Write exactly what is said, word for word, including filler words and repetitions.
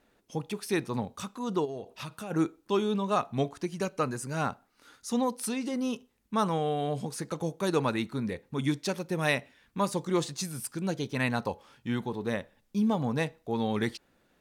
北極星との角度を測るというのが目的だったんですが、そのついでに、まあのー、せっかく北海道まで行くんでもう言っちゃった手前、まあ、測量して地図作んなきゃいけないなということで、今もねこの歴